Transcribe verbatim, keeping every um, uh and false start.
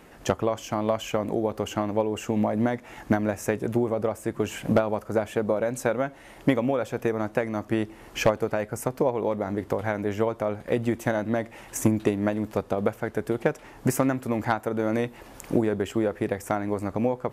csak lassan-lassan, óvatosan valósul majd meg, nem lesz egy durva, drasztikus beavatkozás ebbe a rendszerbe. Míg a MOL esetében a tegnapi sajtótájékoztató, ahol Orbán Viktor Herendés Zsolttal együtt jelent meg, szintén megnyugtatta a befektetőket, viszont nem tudunk hátradőlni, újabb és újabb hírek szállingoznak a MOL kapcsán.